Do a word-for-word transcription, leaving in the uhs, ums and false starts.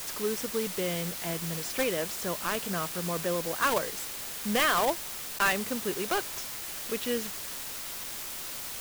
exclusively been administrative, so I can offer more billable hours. Now, I'm completely booked, which is